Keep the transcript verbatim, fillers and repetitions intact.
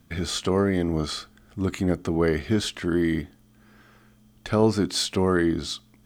historian was looking at the way history tells its stories